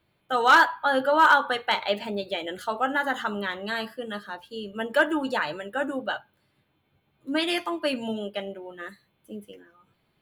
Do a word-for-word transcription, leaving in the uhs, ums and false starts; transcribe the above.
แต่ว่าเออก็ว่าเอาไปแปะไอแผ่นใหญ่ๆนั้นเขาก็น่าจะทำงานง่ายขึ้นนะคะพี่มันก็ดูใหญ่มันก็ดูแบบไม่ได้ต้องไปมุงกันดูนะจริงๆแล้ว